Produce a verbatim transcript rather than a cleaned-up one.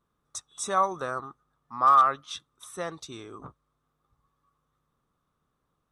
Tell them Marge sent you.